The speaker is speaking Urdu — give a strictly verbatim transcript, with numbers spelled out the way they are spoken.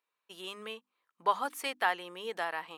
میں بہت سے تعلیمی ادارہ ہیں